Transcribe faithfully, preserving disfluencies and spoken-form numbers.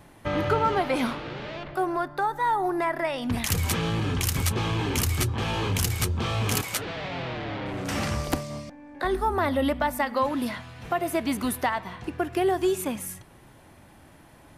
¿Cómo me veo? Como toda una reina. Algo malo le pasa a Goulia. Parece disgustada. ¿Y por qué lo dices?